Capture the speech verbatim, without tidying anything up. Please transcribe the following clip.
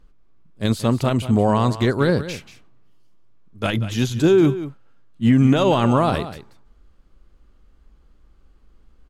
And sometimes, and sometimes morons, morons get rich. Get rich. They, they just do. do. You, you know, know I'm right. right.